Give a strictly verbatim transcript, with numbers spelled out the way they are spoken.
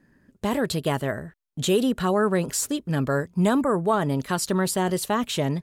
better together. J D Power ranks Sleep Number number one in customer satisfaction